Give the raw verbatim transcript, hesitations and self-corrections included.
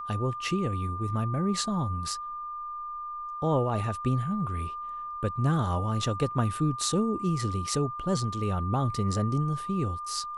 I will cheer you with my merry songs. Oh, I have been hungry, but now I shall get my food so easily, so pleasantly on mountains and in the fields.